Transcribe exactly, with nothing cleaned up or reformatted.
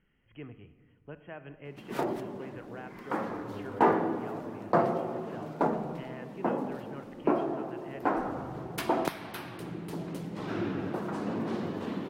It's gimmicky. Let's have an edge-to-edge display that wraps around the reality of the edge itself. And, you know, there's notifications on that edge.